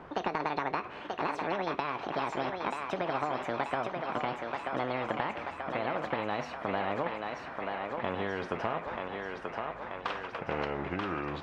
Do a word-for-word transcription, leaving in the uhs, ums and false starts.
That's really bad, if you ask me. That's too big of a hole to let go. Okay. And then there's the back. Okay, that looks pretty nice from that angle. And here's the top. And here's the top. And here's the top. And here's